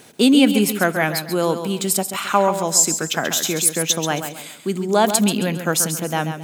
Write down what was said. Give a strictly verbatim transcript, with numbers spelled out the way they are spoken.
Any of these programs will be just a powerful supercharge to your spiritual life. We'd love to meet you in person for them.